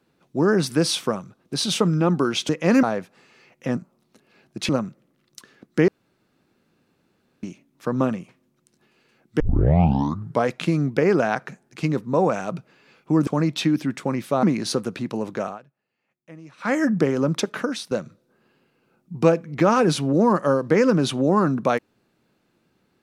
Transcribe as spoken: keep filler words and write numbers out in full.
Where is this from? This is from Numbers to enemy and the Chilam for money by King Balak, the king of Moab, who were the twenty-two through twenty-five armies of the people of God, and he hired Balaam to curse them. But God is warned, or Balaam is warned by